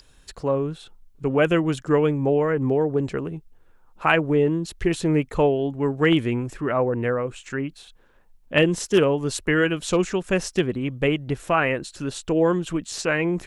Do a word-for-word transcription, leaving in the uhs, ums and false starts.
close. The weather was growing more and more winterly. High winds, piercingly cold, were raving through our narrow streets, and still the spirit of social festivity bade defiance to the storms which sang